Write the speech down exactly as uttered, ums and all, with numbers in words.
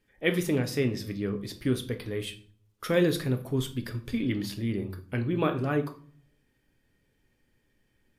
Everything I say in this video is pure speculation. Trailers can of course be completely misleading, and we might like